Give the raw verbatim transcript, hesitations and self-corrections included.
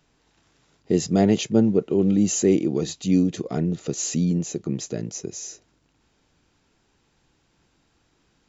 His management would only say it was due to unforeseen circumstances